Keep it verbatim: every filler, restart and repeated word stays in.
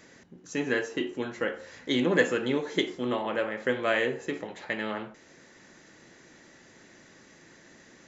since there's headphones right eh you know there's a new headphone hor that my friend buy say from China one